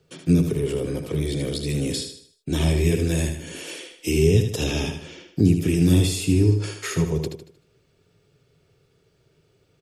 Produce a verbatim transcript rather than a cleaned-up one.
— напряженно произнес Денис. «Наверное, и это не приносил шепот».